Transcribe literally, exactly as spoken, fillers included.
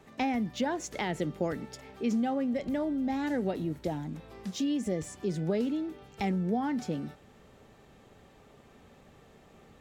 And just as important is knowing that no matter what you've done, Jesus is waiting and wanting